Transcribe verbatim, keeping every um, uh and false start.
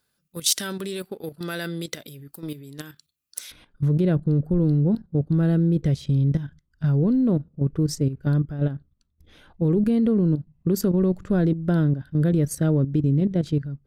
okitambulireko okumala mita ebikumi bina. Vugira ku nkulungo okumala mita kyenda awo nno otuuse e Kampala. Olugendo luno lusobola okutwala ebbanga nga lya ssaawa bbiri n'eddakiika